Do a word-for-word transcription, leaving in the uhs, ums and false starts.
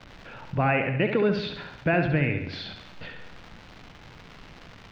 by Nicholas Basmanes.